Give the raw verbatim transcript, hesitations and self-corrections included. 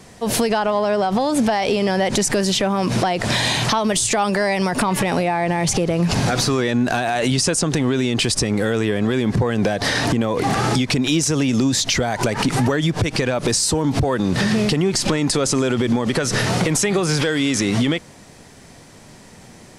Hopefully got all our levels, but you know that just goes to show how like how much stronger and more confident we are in our skating. Absolutely, and uh, you said something really interesting earlier and really important, that you know you can easily lose track. Like where you pick it up is so important. Mm-hmm. Can you explain to us a little bit more? Because in singles it's very easy. You make